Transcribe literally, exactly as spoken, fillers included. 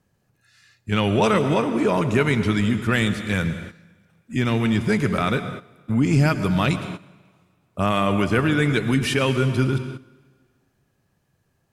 You know, what are what are we all giving to the Ukrainians? And, you know, when you think about it, we have the might uh, with everything that we've shelled into this